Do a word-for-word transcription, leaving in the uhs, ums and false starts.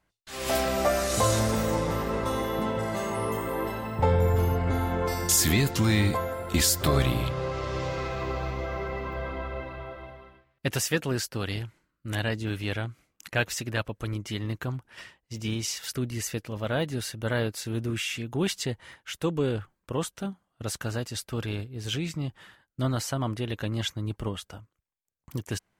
Светлые истории. Это «Светлые истории» на радио «Вера». Как всегда, по понедельникам здесь, в студии Светлого радио, собираются ведущие гости, чтобы просто рассказать истории из жизни, но на самом деле, конечно, не просто. Это